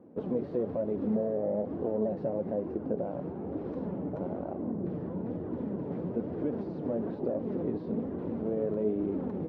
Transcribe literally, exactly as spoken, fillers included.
Let me see if I need more or less allocated to that. Um, the drift smoke stuff isn't really